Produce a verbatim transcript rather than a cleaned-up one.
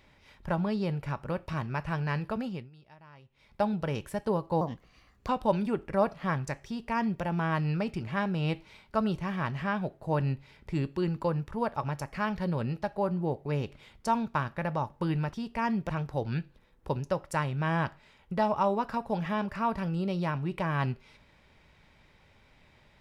เพราะเมื่อเย็นขับรถผ่านมาทางนั้นก็ไม่เห็นมีอะไรต้องเบรกซะตัวโกงพอผมหยุดรถห่างจากที่กั้นประมาณไม่ถึงห้าเมตรก็มีทหาร ห้าหก คนถือปืนกลพรวดออกมาจากข้างถนนตะโกนโวกเวกจ้องปากกระบอกปืนมาที่กั้นทางผมผมตกใจมากเดาเอาว่าเขาคงห้ามเข้าทางนี้ในยามวิกาล